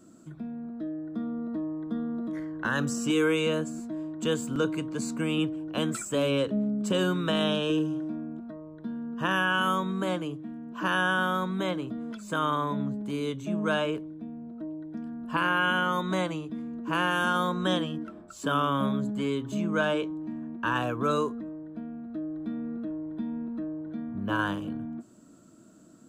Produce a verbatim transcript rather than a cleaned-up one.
I'm serious, just look at the screen and say it to me. How many, how many songs did you write? How many, how many songs did you write? I wrote nine.